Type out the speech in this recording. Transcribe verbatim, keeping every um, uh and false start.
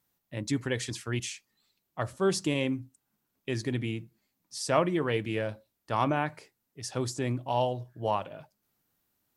and do predictions for each. Our first game is going to be Saudi Arabia. Domac is hosting Al Wada.